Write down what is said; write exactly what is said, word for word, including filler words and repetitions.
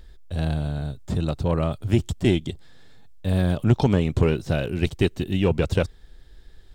eh, till att vara viktig. Eh, och nu kommer jag in på det så här riktigt jobbiga träff.